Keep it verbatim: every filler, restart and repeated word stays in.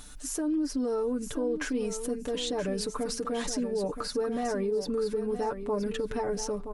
The sun was low, and tall trees sent their shadows across the grassy walks where Mary was moving without bonnet or parasol.